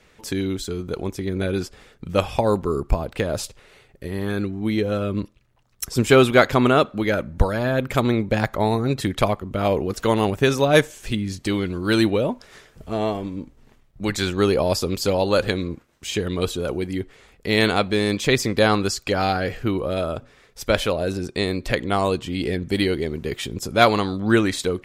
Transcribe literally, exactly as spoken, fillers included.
too. So that once again, that is the Harbor Podcast. And we, um, some shows we got coming up. We got Brad coming back on to talk about what's going on with his life. He's doing really well, um, which is really awesome. So I'll let him share most of that with you. And I've been chasing down this guy who uh, specializes in technology and video game addiction. So that one I'm really stoked